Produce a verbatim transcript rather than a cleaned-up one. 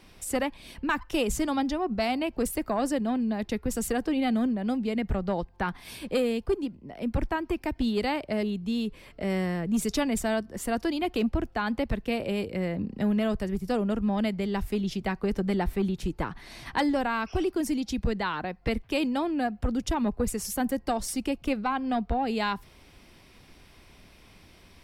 ma che se non mangiamo bene queste cose non, cioè questa serotonina non, non viene prodotta, e quindi è importante capire eh, di, eh, di se c'è una serotonina, che è importante perché è, eh, è un neurotrasmettitore, un ormone della felicità, detto della felicità. Allora, quali consigli ci puoi dare perché non produciamo queste sostanze tossiche che vanno poi a